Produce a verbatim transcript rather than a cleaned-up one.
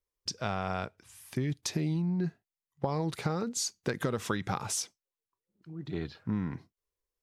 uh, thirteen wild cards that got a free pass. We did. Mm.